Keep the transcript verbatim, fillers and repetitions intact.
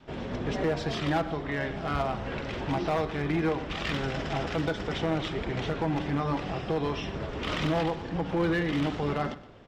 Este asesinato que ha matado, que ha herido eh, a tantas personas y que nos ha conmocionado a todos, no, no puede y no podrá